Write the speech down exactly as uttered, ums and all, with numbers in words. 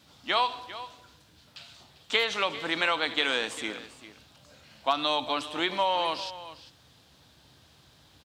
Yo, ¿qué es lo primero que quiero decir? Cuando construimos